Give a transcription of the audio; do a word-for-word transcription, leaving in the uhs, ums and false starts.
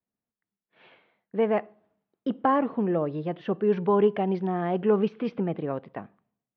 Βέβαια, υπάρχουν λόγοι για τους οποίους μπορεί κανείς να εγκλωβιστεί στη μετριότητα.